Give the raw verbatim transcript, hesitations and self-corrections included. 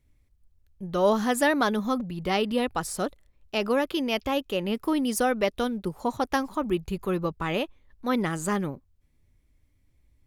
দহ হাজাৰ মানুহক বিদায় দিয়াৰ পাছত এগৰাকী নেতাই কেনেকৈ নিজৰ বেতন দুশ শতাংশ বৃদ্ধি কৰিব পাৰে মই নাজানো।